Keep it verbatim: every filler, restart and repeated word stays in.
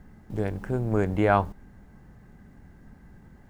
เดือนครึ่งหมื่นเดียว